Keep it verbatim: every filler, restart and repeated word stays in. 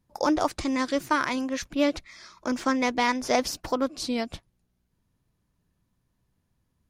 und auf Teneriffa eingespielt und von der Band selbst produziert.